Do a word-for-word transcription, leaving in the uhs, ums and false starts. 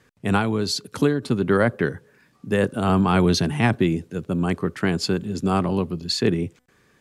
And I was clear to the director that um, I was unhappy that the microtransit is not all over the city.